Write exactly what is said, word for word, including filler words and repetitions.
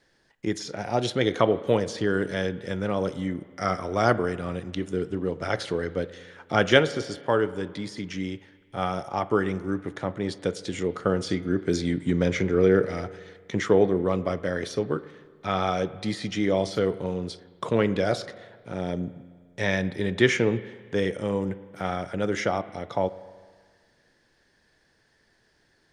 It's I- I'll just make a couple points here, and and then I'll let you uh, elaborate on it and give the the real backstory. But uh, Genesis is part of the D C G uh, operating group of companies. That's Digital Currency Group, as you you mentioned earlier, uh, controlled or run by Barry Silbert. Uh, D C G also owns CoinDesk, um, and in addition, they own uh, another shop uh, called